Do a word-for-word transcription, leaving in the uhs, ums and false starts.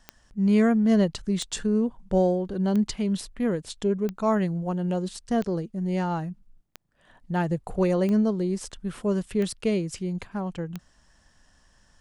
Near a minute these two bold and untamed spirits stood regarding one another steadily in the eye, neither quailing in the least before the fierce gaze he encountered.